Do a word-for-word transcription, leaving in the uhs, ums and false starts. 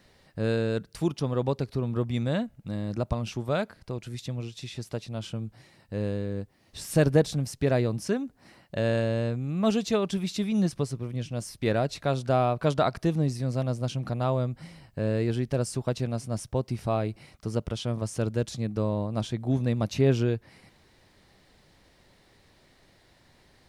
twórczą robotę, którą robimy dla planszówek, to oczywiście możecie się stać naszym serdecznym wspierającym. Możecie oczywiście w inny sposób również nas wspierać. Każda, każda aktywność związana z naszym kanałem, jeżeli teraz słuchacie nas na Spotify, to zapraszam Was serdecznie do naszej głównej macierzy.